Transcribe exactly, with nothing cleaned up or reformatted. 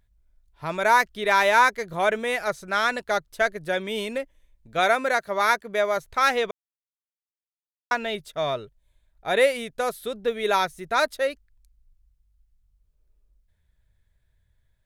हमरा किरायाक घरमे स्नान कक्षक जमीन गरम रखबाक व्यवस्था हेबाक नहि छल। अरे ई तँ शुद्ध विलासिता छैक!